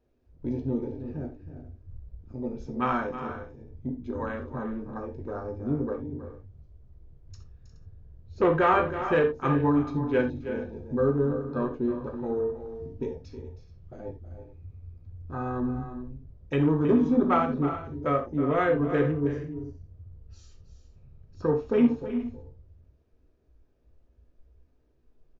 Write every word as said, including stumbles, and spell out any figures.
We just know that it happened. I'm going to surmise that Joab probably didn't like the guys anyway. So God said, I'm going to judge you. Murder, adultery, the whole bit. Right? Um, and what was interesting about uh, Uriah was that he was so faithful.